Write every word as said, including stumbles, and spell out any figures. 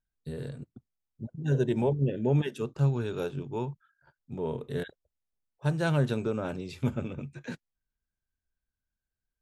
예. 남자들이 몸에 몸에 좋다고 해가지고 뭐 예, 환장할 정도는 아니지만은